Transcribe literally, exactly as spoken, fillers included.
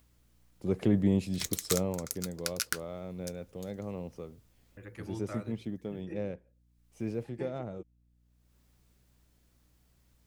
Todo aquele ambiente de discussão, aquele negócio lá, né, não é tão legal não, sabe? Eu já quer Não sei se é assim voltar, né? contigo também. É, você já fica, ah,